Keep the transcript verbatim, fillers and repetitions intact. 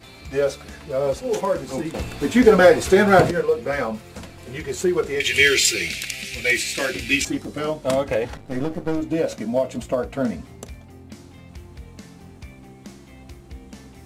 disc. Uh, it's a little hard to see, but you can imagine, stand right here and look down, and you can see what the engineers see when they start to D C propel. Oh, okay. They look at those discs and watch them start turning.